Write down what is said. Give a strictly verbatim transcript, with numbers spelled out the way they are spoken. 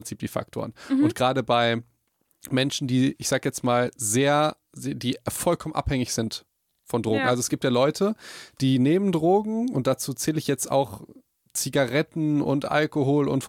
die Faktoren. Mhm. Und gerade bei Menschen, die, ich sag jetzt mal, sehr, die vollkommen abhängig sind von Drogen. Ja. Also es gibt ja Leute, die nehmen Drogen und dazu zähle ich jetzt auch Zigaretten und Alkohol und